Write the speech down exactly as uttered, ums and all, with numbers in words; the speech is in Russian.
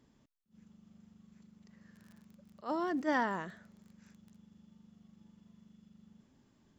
о да